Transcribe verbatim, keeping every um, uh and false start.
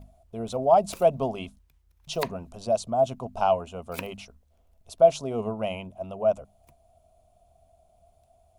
There is a widespread belief children possess magical powers over nature, especially over rain and the weather.